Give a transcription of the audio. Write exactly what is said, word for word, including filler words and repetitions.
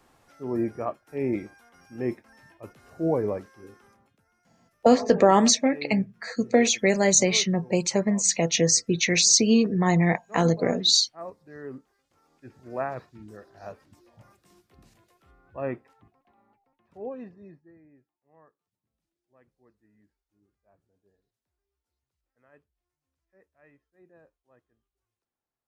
actually got paid to make a toy like this. Both the Brahms work and Cooper's realization of Beethoven's sketches feature C minor allegros. Out there is laughing their asses off. Like, toys these days aren't like what they used to back in the day. And I, I say that like a